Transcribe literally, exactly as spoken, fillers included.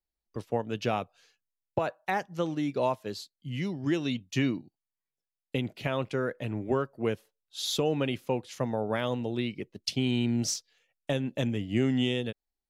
perform the job. But at the league office, you really do encounter and work with so many folks from around the league at the teams and, and the union.